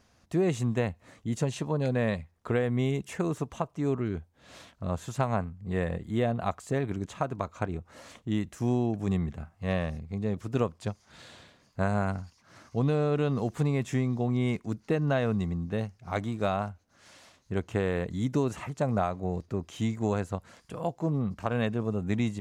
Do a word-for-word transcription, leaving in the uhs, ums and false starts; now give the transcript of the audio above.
듀엣인데 이천십오 년에 그래미 최우수 팝 듀오를 어, 수상한 예, 이안 악셀 그리고 차드 바카리오 이 두 분입니다. 예, 굉장히 부드럽죠. 아, 오늘은 오프닝의 주인공이 웃댔나요 님인데 아기가 이렇게 이도 살짝 나고 또 기고 해서 조금 다른 애들보다 느리지